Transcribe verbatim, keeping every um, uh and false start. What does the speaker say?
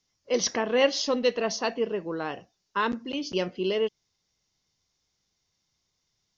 Els carrers són de traçat irregular, amplis i amb fileres de cotxes.